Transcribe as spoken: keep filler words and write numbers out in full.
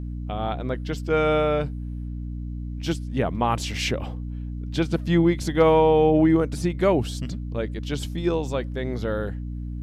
Uh, and like just uh, just yeah, monster show. Just a few weeks ago, we went to see Ghost. Mm-hmm. Like it just feels like things are